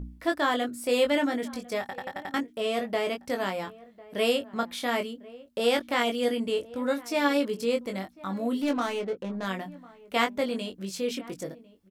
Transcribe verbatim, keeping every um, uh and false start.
ദീർഘകാലം സേവനമനുഷ്ഠിച്ച Oman air ഡയറക്ടറായ ray McSharry, air കാരിയറിന്റെ തുടർച്ചയായ വിജയത്തിന് അമൂല്യമായത് എന്നാണ് കാത്തലിനെ വിശേഷിപ്പിച്ചത്.